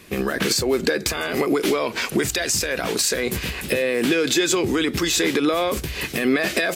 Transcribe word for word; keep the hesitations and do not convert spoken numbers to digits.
records. So with that time, with, well, with that said, I would say, uh, Lil Jizzle, really appreciate the love, and Matt F,